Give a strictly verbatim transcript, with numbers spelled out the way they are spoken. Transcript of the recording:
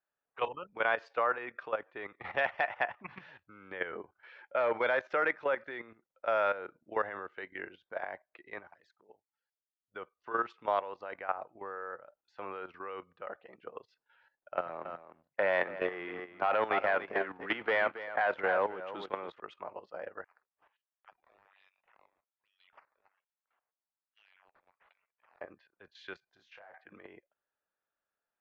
Goldman? When I started collecting, no, uh, when I started collecting uh, Warhammer figures back in high school, the first models I got were some of those Rogue Dark Angels. Um, and they not only have the revamped Azrael, which was one of the first models I ever had, and it's just distracted me